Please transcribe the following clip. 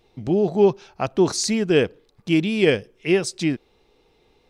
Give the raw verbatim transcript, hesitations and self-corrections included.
Burgo, a torcida queria este